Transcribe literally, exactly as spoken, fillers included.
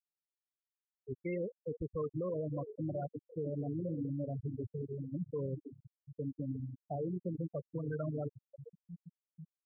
ఒకే ఎపిసోడ్లో మొత్తం ర్యాపిడ్ చేయాలని నేను రాసి డిసైడ్ అయ్యాను. సో కొంచెం టైం కొంచెం తక్కువ ఉండడం వల్ల